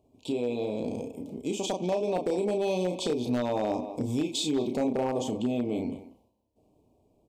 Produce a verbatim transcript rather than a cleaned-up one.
Και ίσως απ' την άλλη να περίμενε, ξέρεις, να δείξει ότι κάνει πράγματα στο gaming